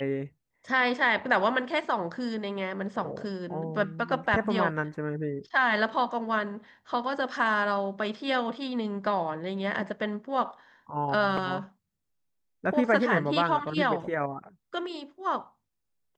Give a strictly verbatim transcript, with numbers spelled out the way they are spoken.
ใช่ใช่แต่ว่ามันแค่สองคืนเองไงมันสอโอ้งคืนอ๋อแล้วก็มันแป๊บเดียวแค่ประมาณนั้นใช่ไหมพี่ใช่แล้วพอกลางวันเขาก็จะพาเราไปเที่ยวที่หนึ่งก่อนอะไรเงี้ยอาจจะเป็นพวกอ๋อเอ่อแล้วพวกพี่ไปที่ไหนสถานที่มาบ้างท่องเที่ยวอะตอนที่ไปเที่ยวอะก็มีพวก